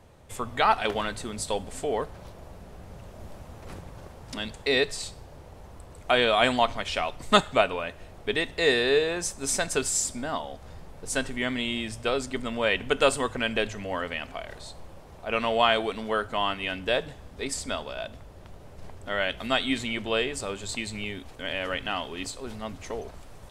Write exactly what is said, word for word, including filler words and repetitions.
forgot I wanted to install before. And it... I, I unlocked my shout, by the way. But it is the sense of smell. The scent of your enemies does give them away, but doesn't work on undead Dremora vampires. I don't know why it wouldn't work on the undead. They smell bad. Alright, I'm not using you, Blaze. I was just using you uh, right now, at least. Oh, there's another troll.